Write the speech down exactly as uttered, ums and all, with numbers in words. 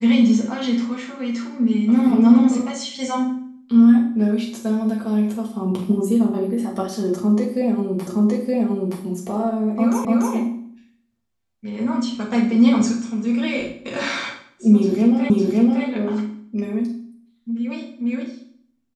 Il y en a, ils disent, oh, j'ai trop chaud et tout, mais non, non, non, c'est pas suffisant. Ouais, bah oui, je suis totalement d'accord avec toi. Enfin, bronzer, en vérité, c'est à partir de trente degrés, hein, ou trente degrés, hein, on bronze pas euh, en Ouais, dessous. ouais, ouais. Mais non, tu peux pas te baigner en dessous de trente degrés. Sinon, Mais tu vraiment, crépelles, mais tu vraiment, crépelles. euh, mais oui. Mais oui, mais oui.